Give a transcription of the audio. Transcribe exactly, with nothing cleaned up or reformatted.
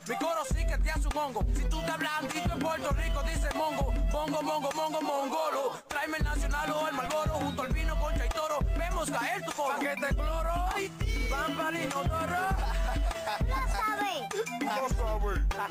Mi coro sí que te hace un hongo. Si tú te blandito en Puerto Rico, dice mongo. Mongo, mongo, mongo, mongolo. Tráeme el nacional o el Marlboro. Junto al vino, concha y toro. Vemos caer tu coro. Paquete cloro. Pamparino, toro. Lo sabe. Lo sabe.